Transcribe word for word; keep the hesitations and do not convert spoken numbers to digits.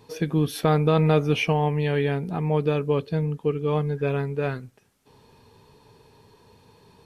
گوسفندان نزد شما میآیند اما در باطن گرگان درنده اند.